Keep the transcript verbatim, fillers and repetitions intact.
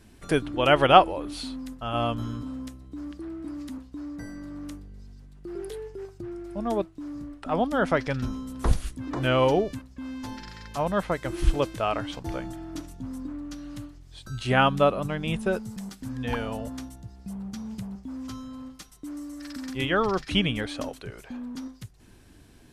did whatever that was. Um, I wonder what. I wonder if I can. No. I wonder if I can flip that or something. Just jam that underneath it. No. Yeah, you're repeating yourself, dude.